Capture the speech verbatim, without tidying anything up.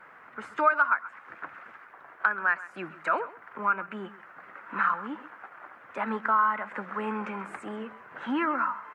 Restore the heart. Unless you don't want to be Maui, demigod of the wind and sea, hero